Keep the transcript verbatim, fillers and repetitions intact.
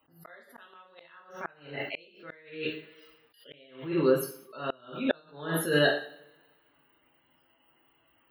first time I went, I was probably in the eighth grade, and we was, uh, you know, going to